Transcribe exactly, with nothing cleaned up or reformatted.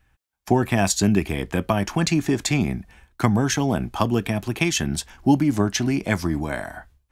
Forecasts indicate that by twenty fifteen, commercial and public applications will be virtually everywhere.